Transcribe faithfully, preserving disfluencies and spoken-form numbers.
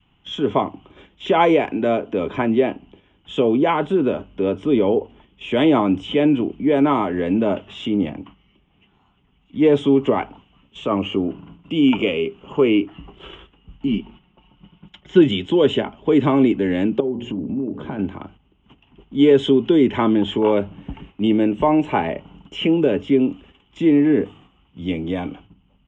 释放，瞎眼的得看见，受压制的得自由，宣扬天主悦纳人的信念。耶稣转上书递给会议，自己坐下，会堂里的人都瞩目看他。耶稣对他们说：你们方才听的经，今日应验了。